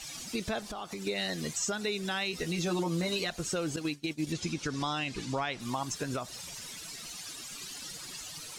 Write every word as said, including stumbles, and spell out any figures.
Happy Pep Talk again. It's Sunday night, and these are little mini episodes that we give you just to get your mind right. Mom spends off